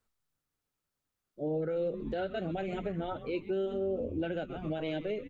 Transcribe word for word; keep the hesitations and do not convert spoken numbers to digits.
और ज्यादातर हमारे यहाँ पे, हाँ, एक लड़का था हमारे यहाँ पे,